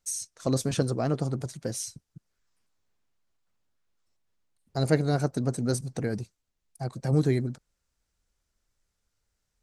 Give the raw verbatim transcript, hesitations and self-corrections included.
تخلص ميشنز معينه وتاخد الباتل باس. انا فاكر ان انا خدت الباتل باس بالطريقه دي. انا كنت هموت واجيب الباتل.